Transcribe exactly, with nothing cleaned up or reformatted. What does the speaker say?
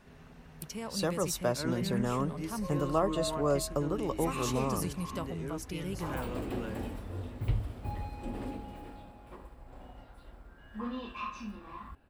Several specimens are known, and the largest was a little over long.